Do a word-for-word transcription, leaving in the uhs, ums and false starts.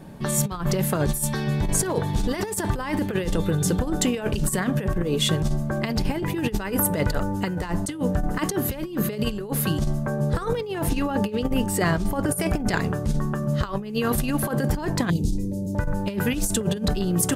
smart efforts. So, let us apply the Pareto principle to your exam preparation and help you revise better, and that too at a very very low fee. How many of you are giving the exam for the second time? How many of you for the third time? Every student aims to